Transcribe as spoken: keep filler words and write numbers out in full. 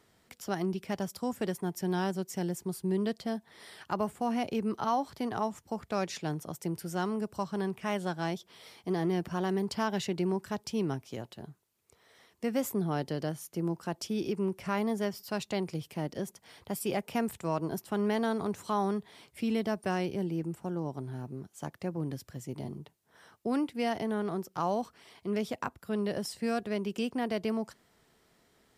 zwar in die Katastrophe des Nationalsozialismus mündete, aber vorher eben auch den Aufbruch Deutschlands aus dem zusammengebrochenen Kaiserreich in eine parlamentarische Demokratie markierte. Wir wissen heute, dass Demokratie eben keine Selbstverständlichkeit ist, dass sie erkämpft worden ist von Männern und Frauen, viele dabei ihr Leben verloren haben, sagt der Bundespräsident. Und wir erinnern uns auch, in welche Abgründe es führt, wenn die Gegner der Demokratie